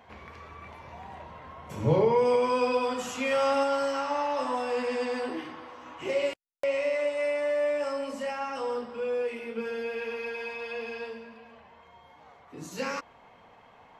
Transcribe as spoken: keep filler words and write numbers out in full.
Put your hands out, baby, 'cause I